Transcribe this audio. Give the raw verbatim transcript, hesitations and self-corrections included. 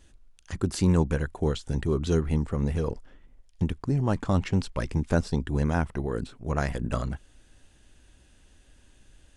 I could see no better course than to observe him from the hill, and to clear my conscience by confessing to him afterwards what I had done.